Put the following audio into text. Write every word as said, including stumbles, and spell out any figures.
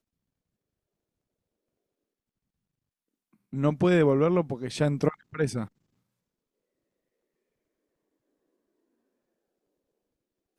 No puede devolverlo porque ya entró a la empresa.